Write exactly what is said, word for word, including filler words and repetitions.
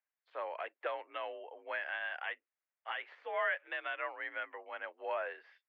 So I don't know when uh, I I saw it, and then I don't remember when it was.